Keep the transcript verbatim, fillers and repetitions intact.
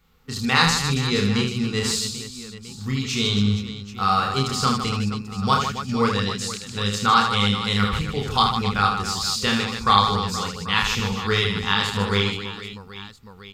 is mass media making this region uh, into something much more than it's, than it's not, and, and are people talking about the systemic problems like national grid and asthma rate